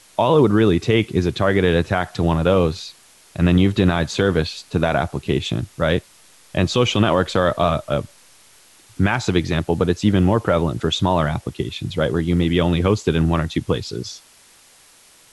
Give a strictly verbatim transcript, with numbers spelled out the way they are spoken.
all it would really take is a targeted attack to one of those, and then you've denied service to that application, right? And social networks are a, a massive example, but it's even more prevalent for smaller applications, right? Where you may be only hosted in one or two places.